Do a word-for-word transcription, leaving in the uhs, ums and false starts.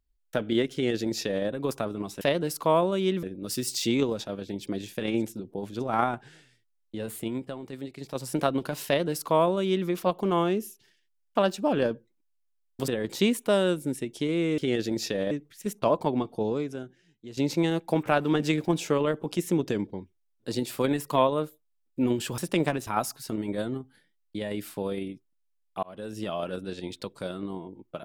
sabia quem a gente era, gostava da nossa fé, da escola, e ele, nosso estilo, achava a gente mais diferente do povo de lá. E assim, então teve um dia que a gente tava sentado no café da escola, e ele veio falar com nós, falar tipo, olha, vocês são artistas, não sei o quê, quem a gente é, vocês tocam alguma coisa? E a gente tinha comprado uma Dig Controller há pouquíssimo tempo. A gente foi na escola, num churrasco, vocês têm cara de churrasco, se eu não me engano, e aí foi horas e horas da gente tocando pra